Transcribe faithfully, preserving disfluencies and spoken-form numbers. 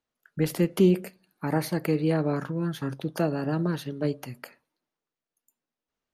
Bestetik, arrazakeria barruan sartuta darama zenbaitek.